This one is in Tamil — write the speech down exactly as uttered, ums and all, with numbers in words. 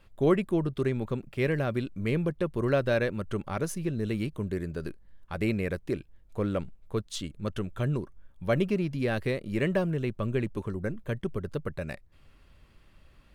கோழிக்கோடு துறைமுகம் கேரளாவில் மேம்பட்ட பொருளாதார மற்றும் அரசியல் நிலையைக் கொண்டிருந்தது, அதே நேரத்தில் கொல்லம், கொச்சி மற்றும் கண்ணூர் வணிக ரீதியாக இரண்டாம் நிலை பங்களிப்புகளுடன் கட்டுப்படுத்தப்பட்டன.